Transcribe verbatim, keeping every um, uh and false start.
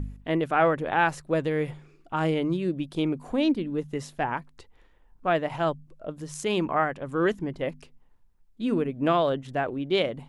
And if I were to ask whether I and you became acquainted with this fact by the help of the same art of arithmetic, you would acknowledge that we did.